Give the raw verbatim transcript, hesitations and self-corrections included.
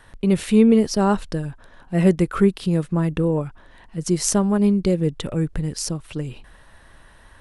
In a few minutes after, I heard the creaking of my door, as if someone endeavoured to open it softly.